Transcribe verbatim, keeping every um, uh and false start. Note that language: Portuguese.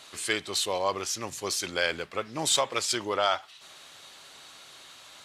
feito a sua obra se não fosse Lélia, pra, não só para segurar